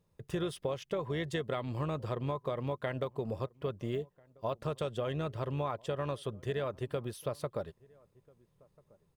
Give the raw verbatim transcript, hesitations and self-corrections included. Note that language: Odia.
ଏଥିରୁ ସ୍ପଷ୍ଟ ହୁଏ ଯେ ବ୍ରାହ୍ମଣ ଧର୍ମ କର୍ମକାଣ୍ଡକୁ ମହତ୍ତ୍ୱ ଦିଏ ଅଥଚ ଜୈନ ଧର୍ମ ଆଚରଣ ଶୁଦ୍ଧିରେ ଅଧିକ ବିଶ୍ୱାସ କରେ।